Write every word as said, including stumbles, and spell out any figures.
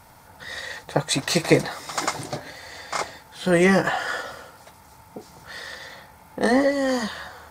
It's actually kicking. So yeah, uh,